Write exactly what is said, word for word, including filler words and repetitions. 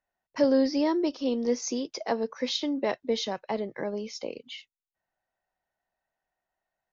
Pelusium became the seat of a Christian bishop at an early stage.